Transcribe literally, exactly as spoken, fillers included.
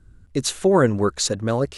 "It's foreign work," said Melik.